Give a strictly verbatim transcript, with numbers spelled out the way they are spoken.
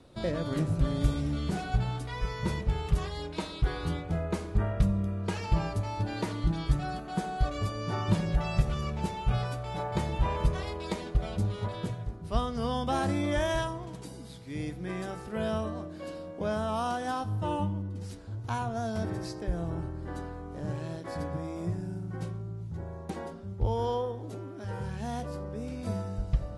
everything. For nobody else gave me a thrill. Well, all your thoughts, I love you still. It had to be you. Oh,